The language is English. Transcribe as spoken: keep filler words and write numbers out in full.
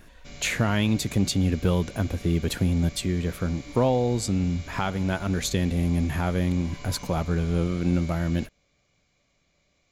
trying to continue to build empathy between the two different roles and having that understanding and having as collaborative of an environment